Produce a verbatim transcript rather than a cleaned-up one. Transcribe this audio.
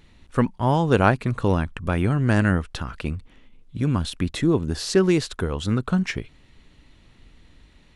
From all that I can collect by your manner of talking, you must be two of the silliest girls in the country."